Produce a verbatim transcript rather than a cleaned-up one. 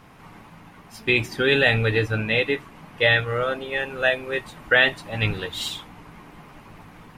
Speaks three languages: a native Cameroonian language, French and English.